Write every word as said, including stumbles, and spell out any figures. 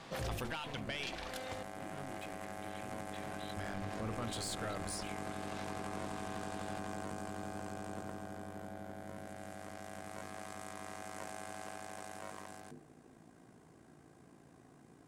I forgot the bait. Man, what a bunch of scrubs.